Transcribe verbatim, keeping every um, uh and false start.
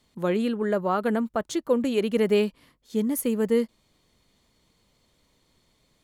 வழியில் உள்ள வாகனம் பற்றிக்கொண்டு எரிகிறதே, என்ன செய்வது?